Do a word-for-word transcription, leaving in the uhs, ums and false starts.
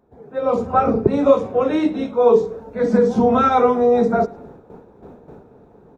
de los partidos políticos que se sumaron en estas